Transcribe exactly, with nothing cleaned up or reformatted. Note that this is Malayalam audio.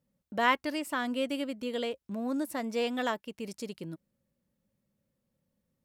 ബാറ്ററി സാങ്കേതികവിദ്യകളെ മൂന്ന് സഞ്ചയങ്ങളാക്കി തിരിച്ചിരിക്കുന്നു.